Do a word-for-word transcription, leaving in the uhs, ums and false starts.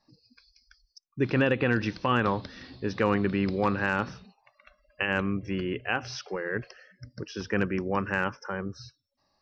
the kinetic energy final is going to be one half m v f squared, which is going to be one half times